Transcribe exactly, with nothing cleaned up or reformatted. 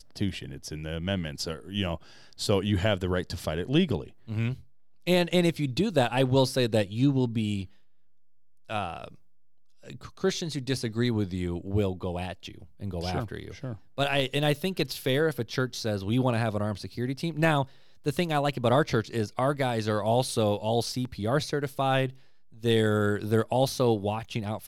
Constitution. It's in the amendments. Or, you know, so you have the right to fight it legally. Mm-hmm. And and if you do that, I will say that you will be uh, Christians who disagree with you will go at you and go sure, after you. Sure. But I and I think it's fair if a church says we want to have an armed security team. Now, the thing I like about our church is our guys are also all C P R certified. They're they're also watching out